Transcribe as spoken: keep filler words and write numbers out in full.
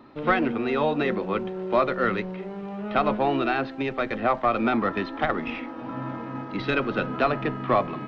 A friend from the old neighborhood, Father Ehrlich, telephoned and asked me if I could help out a member of his parish. He said it was a delicate problem.